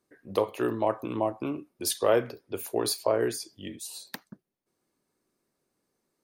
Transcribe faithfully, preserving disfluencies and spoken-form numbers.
Doctor Martin Martin described the force fire's use.